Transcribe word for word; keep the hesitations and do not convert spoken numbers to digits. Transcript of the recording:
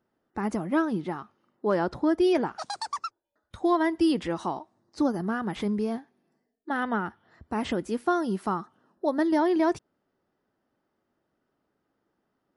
把脚让一让，我要拖地了。拖完地之后，坐在妈妈身边。妈妈，把手机放一放，我们聊一聊天。